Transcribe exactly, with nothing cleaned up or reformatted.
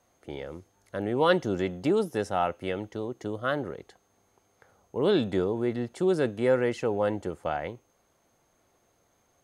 p m and we want to reduce this R P M to two hundred. What we will do, we will choose a gear ratio one to five